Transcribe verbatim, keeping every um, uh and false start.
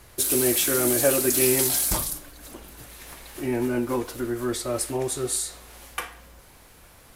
just to make sure I'm ahead of the game, and then go to the reverse osmosis.